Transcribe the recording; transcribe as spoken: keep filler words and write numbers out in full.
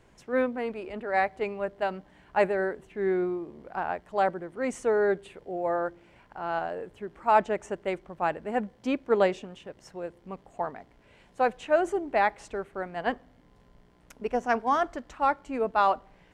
room, maybe interacting with them either through uh, collaborative research or uh, through projects that they've provided. They have deep relationships with McCormick. So I've chosen Baxter for a minute because I want to talk to you about